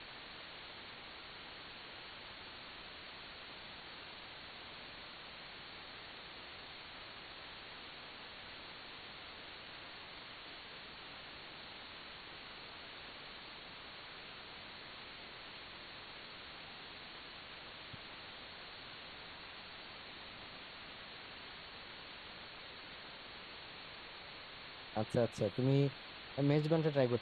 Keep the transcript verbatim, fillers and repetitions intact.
আচ্ছা আচ্ছা, তুমি মেজবানটা ট্রাই